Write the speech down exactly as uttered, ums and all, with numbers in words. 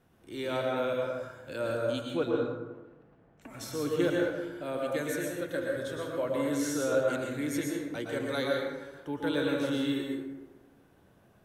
A are uh, equal. So here uh, we can say if the temperature of body is uh, increasing, I can write total energy